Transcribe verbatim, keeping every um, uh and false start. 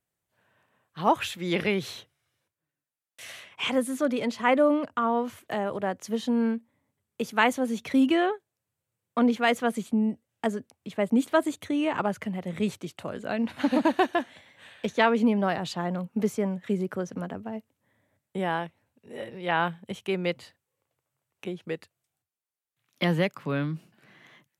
Auch schwierig. Ja, das ist so die Entscheidung auf äh, oder zwischen ich weiß, was ich kriege und ich weiß, was ich also ich weiß nicht, was ich kriege, aber es kann halt richtig toll sein. Ich glaube, ich nehme Neuerscheinung. Ein bisschen Risiko ist immer dabei. Ja, äh, ja, ich gehe mit. Gehe ich mit. Ja, sehr cool.